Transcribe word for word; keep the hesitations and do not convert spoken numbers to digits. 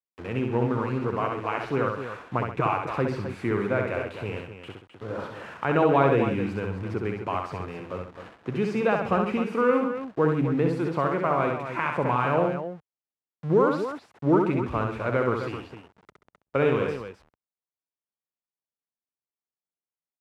Any Roman Reigns or Bobby Lashley or, my God, Tyson Fury. That guy can't. Just, uh, I know why they used him. He's a big boxing name. But did you see that punch he threw where he missed his target by like half a mile? Worst working punch I've ever seen. But anyways.